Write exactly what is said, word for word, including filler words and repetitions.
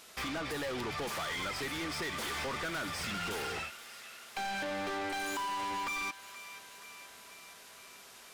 Final de la Eurocopa en la serie en serie por Canal cinco.